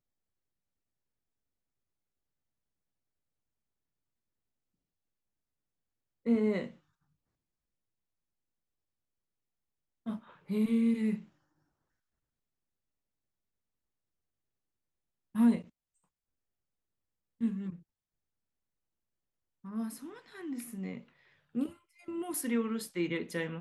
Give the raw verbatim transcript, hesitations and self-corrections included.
ええ。あ、へえ。はい。うんうん。ああ、そうなんですね。人参もすりおろして入れちゃい